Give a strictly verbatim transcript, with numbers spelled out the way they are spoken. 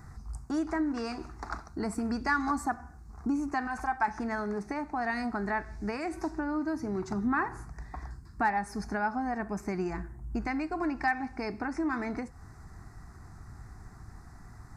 Y también les invitamos a visitar nuestra página donde ustedes podrán encontrar de estos productos y muchos más para sus trabajos de repostería. Y también comunicarles que próximamente